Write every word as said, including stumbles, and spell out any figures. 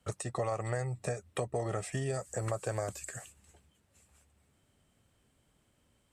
particolarmente topografia e matematica.